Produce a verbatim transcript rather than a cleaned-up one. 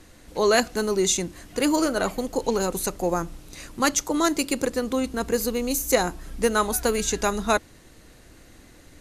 Олег Данилишин. Три голи на рахунку Олега Русакова. Матч команд, які претендують на призові місця. «Динамо» Ставище та «Ангар»